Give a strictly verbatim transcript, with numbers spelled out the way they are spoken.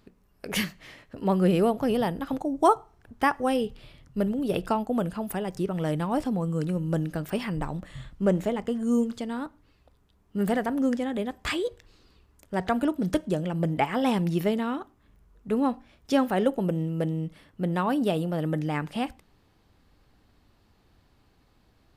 Mọi người hiểu không? Có nghĩa là nó không có work that way. Mình muốn dạy con của mình không phải là chỉ bằng lời nói thôi mọi người, nhưng mà mình cần phải hành động. Mình phải là cái gương cho nó. Mình phải là tấm gương cho nó để nó thấy là trong cái lúc mình tức giận là mình đã làm gì với nó. Đúng không? Chứ không phải lúc mà mình mình mình nói vậy nhưng mà mình làm khác.